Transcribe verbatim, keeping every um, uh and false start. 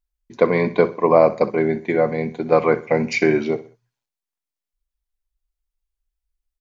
Direttamente approvata preventivamente dal re francese.